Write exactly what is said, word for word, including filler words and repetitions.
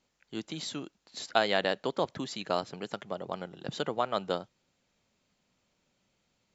You see suits uh yeah, there are total of two seagulls. I'm just talking about the one on the left. So the one on the